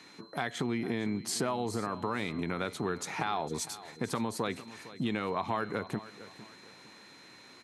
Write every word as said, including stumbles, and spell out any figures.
actually in cells in our brain. You know, that's where it's housed. It's almost like, you know, a hard... A